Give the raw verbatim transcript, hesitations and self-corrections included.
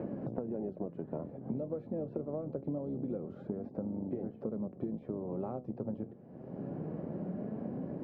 w stadionie Smoczyka? No właśnie obserwowałem taki mały jubileusz. Jestem dyrektorem od pięciu lat i to będzie